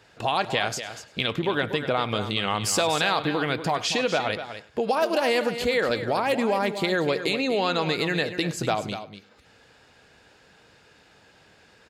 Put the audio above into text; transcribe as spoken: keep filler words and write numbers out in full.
podcast, you know, people are going to think that I'm, a, you know, I'm selling out. People are going to talk shit about it. But why would I ever care? Like, why do I care what anyone on the internet thinks about me?